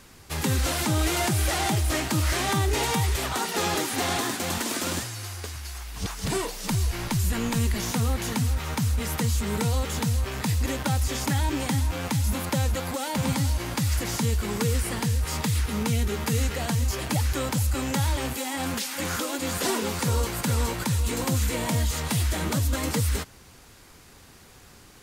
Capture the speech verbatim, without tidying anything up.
Zamykasz oczy, jesteś uroczy, gdy patrzysz na mnie, znów tak dokładnie. Chcesz się kołysać i nie dotykać, ja to doskonale wiem. Ty chodzisz za mną krok w krok, już wiesz, ta noc będzie